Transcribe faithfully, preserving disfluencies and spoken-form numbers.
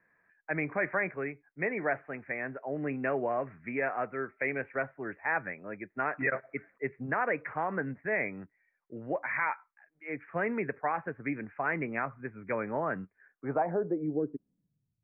I mean, quite frankly, many wrestling fans only know of via other famous wrestlers having. Like, it's not, yeah. it's it's not a common thing. What, how, explain to me the process of even finding out that this is going on, because I heard that you worked